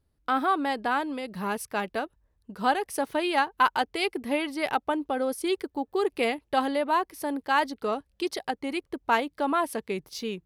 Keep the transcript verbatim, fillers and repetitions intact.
अहाँ मैदानमे घास काटब, घरक सफैया आ एतेक धरि जे अपन पड़ोसीक कुकुरकेँ टहलयबाक सन काज कऽ किछु अतिरिक्त पाइ कमा सकैत छी।